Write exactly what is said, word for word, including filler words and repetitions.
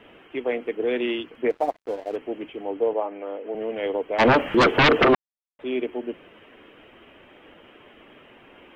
perspectiva integrării de facto a Republicii Moldova în Uniunea Europeană. Republicii